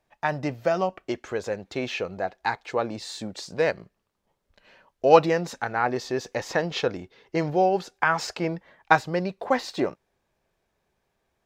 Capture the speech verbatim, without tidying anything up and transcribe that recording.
and develop a presentation that actually suits them. Audience analysis essentially involves asking as many questions